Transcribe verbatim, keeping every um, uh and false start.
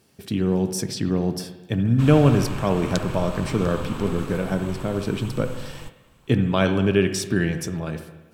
fifty-year-old, sixty-year-old, and no one is probably hyperbolic. I'm sure there are people who are good at having these conversations, but in my limited experience in life,